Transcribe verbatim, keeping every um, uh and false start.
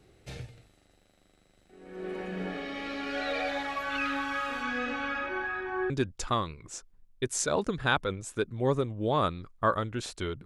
Tongues. It seldom happens that more than one are understood